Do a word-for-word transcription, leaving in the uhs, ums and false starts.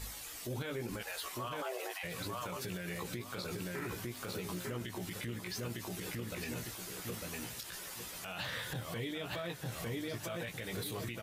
puhelin menee sun naamaan, niin ja sit sä oot silleen niinku pikkasen, silleen niinku pikkasen, niinku jompikumpi kylkistä, jompikumpi kylkistä, tota niin, peiliä päin, peiliä päin. Sit sä oot ehkä niinku sulla